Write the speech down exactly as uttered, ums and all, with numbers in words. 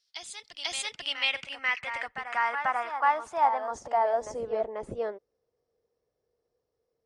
Es el primer, es el primer primate tropical para el cual se ha demostrado su hibernación.